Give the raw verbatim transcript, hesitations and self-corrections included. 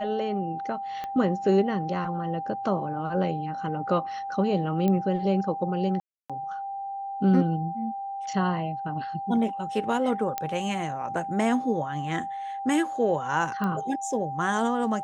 เล่นก็เหมือนซื้อหนังยางมาแล้วก็ต่อแล้วอะไรอย่างเงี้ยค่ะแล้วก็เขาเห็นเราไม่มีเพื่อนเล่นเขาก็มาเล่นกับเราค่ะอือืมมใช่ค่ะ ตอนเด็กเราคิดว่าเราโดดไปได้ไงวะแบบแม่หัวอย่างเงี้ยแม่หัวอะค่ะแล้วมันสูงมากแล้วเรามา